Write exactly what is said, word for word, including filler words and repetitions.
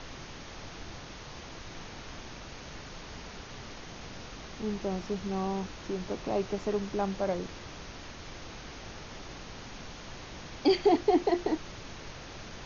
Entonces no, siento que hay que hacer un plan para ir.